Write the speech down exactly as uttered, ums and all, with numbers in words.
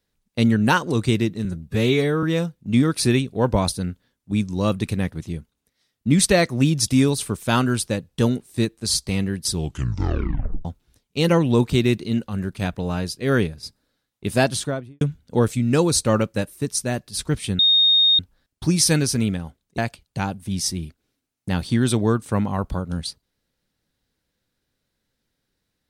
and you're not located in the Bay Area, New York City, or Boston, we'd love to connect with you. Newstack leads deals for founders that don't fit the standard Silicon Valley and are located in undercapitalized areas. If that describes you, or if you know a startup that fits that description, please send us an email, newstack dot v c. Now here's a word from our partners.